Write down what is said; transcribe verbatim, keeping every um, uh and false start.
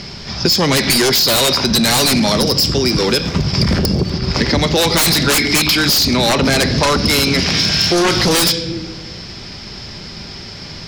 This one might be your style. It's the Denali model. It's fully loaded. They come with all kinds of great features, you know, automatic parking, forward collision